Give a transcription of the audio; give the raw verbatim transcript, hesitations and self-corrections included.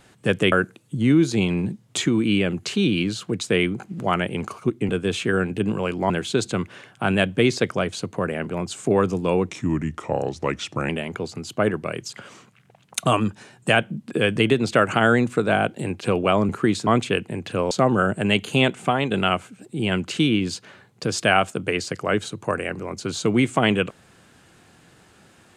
that they are using two E M Ts, which they want to include into this year and didn't really launch their system on that basic life support ambulance for the low acuity calls like sprained ankles and spider bites. Um, that uh, they didn't start hiring for that until well increased launch it until summer, and they can't find enough E M Ts to staff the basic life support ambulances. So we find it